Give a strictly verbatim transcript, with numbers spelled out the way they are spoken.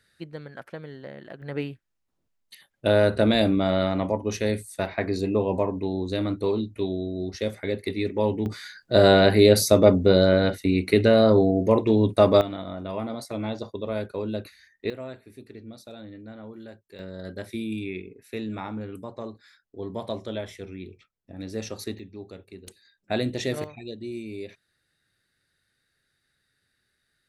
جدا من الافلام ال- الاجنبيه. آه، تمام. آه، انا برضو شايف حاجز اللغة برضو زي ما انت قلت، وشايف حاجات كتير برضو آه هي السبب آه في كده. وبرضو طب انا لو انا مثلا عايز اخد رأيك، اقول لك ايه رأيك في فكرة مثلا ان انا اقول لك آه ده في فيلم عامل البطل والبطل طلع شرير، يعني زي شخصية الجوكر كده. هل انت شايف اه، الحاجة دي